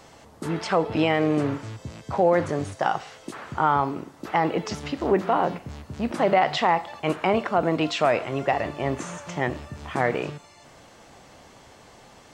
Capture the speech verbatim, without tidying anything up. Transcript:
utopian chords and stuff. Um, and it just, people would bug. You play that track in any club in Detroit and you got an instant party.